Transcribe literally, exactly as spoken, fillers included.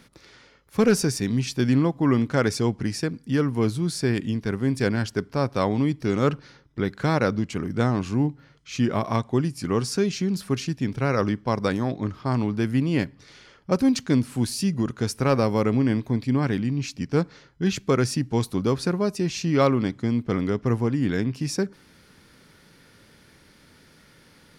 Fără să se miște din locul în care se oprise, el văzuse intervenția neașteptată a unui tânăr, plecarea ducelui d'Anjou și a acoliților săi și în sfârșit intrarea lui Pardagnon în hanul de vinie. Atunci când fu sigur că strada va rămâne în continuare liniștită, își părăsi postul de observație și, alunecând pe lângă prăvăliile închise,